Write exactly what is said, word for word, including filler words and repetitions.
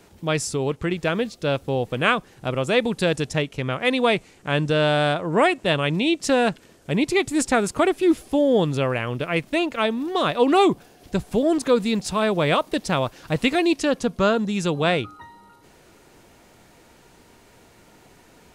my sword pretty damaged uh, for, for now, uh, but I was able to, to take him out anyway. And uh, right then, I need to I need to get to this town. There's quite a few fawns around. I think I might... Oh, no! The fawns go the entire way up the tower. I think I need to, to burn these away.